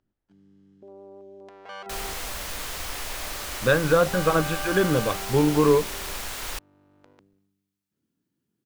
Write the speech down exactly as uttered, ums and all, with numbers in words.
Ben zaten sana bir şey söyleyeyim mi bak. Bulguru